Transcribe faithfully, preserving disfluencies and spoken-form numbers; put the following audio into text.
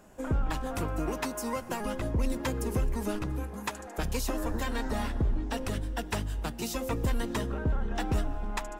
From Toronto to Ottawa, Winnipeg to Vancouver. Vacation for Canada, Ada, Ada. Vacation for Canada, Ada.